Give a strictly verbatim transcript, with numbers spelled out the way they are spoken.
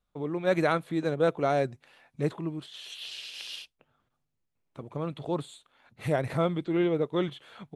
بقول لهم إيه يا جدعان، في ايه ده، انا باكل عادي. لقيت كله بيقول "شش". طب وكمان انتوا خرس؟ يعني كمان بتقولوا لي ما تاكلش؟